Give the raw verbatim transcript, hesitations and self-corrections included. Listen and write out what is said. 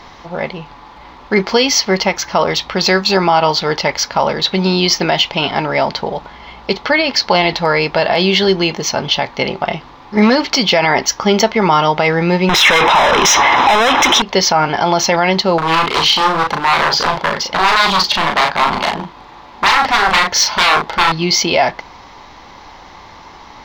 already. Replace vertex colors preserves or models vertex colors when you use the Mesh Paint Unreal tool. It's pretty explanatory, but I usually leave this unchecked anyway. Remove degenerates cleans up your model by removing stray polys. I like to keep this on unless I run into a weird issue with the model's inputs, and then I'll just turn it back on again. Monoconvex hard per U C X.